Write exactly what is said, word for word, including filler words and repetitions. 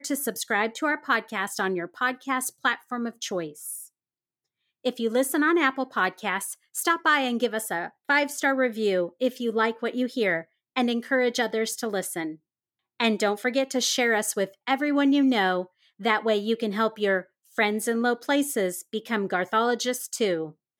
to subscribe to our podcast on your podcast platform of choice. If you listen on Apple Podcasts, stop by and give us a five-star review if you like what you hear and encourage others to listen. And don't forget to share us with everyone you know. That way you can help your friends in low places become Garthologists too.